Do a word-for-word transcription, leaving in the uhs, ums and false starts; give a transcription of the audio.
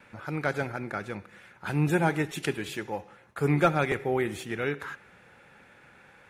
한 가정 한 가정 안전하게 지켜주시고 건강하게 보호해 주시기를